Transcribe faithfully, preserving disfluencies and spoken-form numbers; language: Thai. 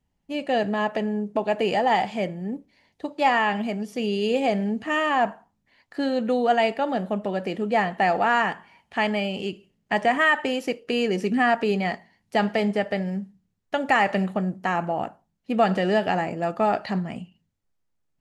พี่เกิดมาเป็นปกติแล้วแหละเห็นทุกอย่างเห็นสีเห็นภาพคือดูอะไรก็เหมือนคนปกติทุกอย่างแต่ว่าภายในอีกอาจจะห้าปีสิบปีหรือสิบห้าปีเนี่ยจำเป็นจะเป็นต้องกลายเป็นคนตาบอดพี่บอลจะเลือกอะไรแล้วก็ทำไม